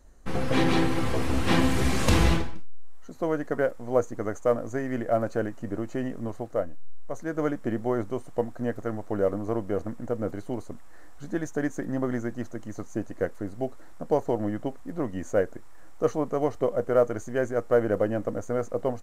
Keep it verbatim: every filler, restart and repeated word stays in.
шестого декабря власти Казахстана заявили о начале киберучений в Нур-Султане. Последовали перебои с доступом к некоторым популярным зарубежным интернет-ресурсам. Жители столицы не могли зайти в такие соцсети, как Facebook, на платформу YouTube и другие сайты. Дошло до того, что операторы связи отправили абонентам смс о том,